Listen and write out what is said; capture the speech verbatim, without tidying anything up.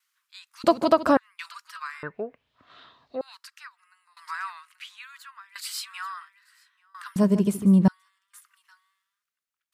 이 꾸덕꾸덕한 요거트 말고 어, 어떻게 먹는 건가요? 비율 좀 알려주시면 감사드리겠습니다.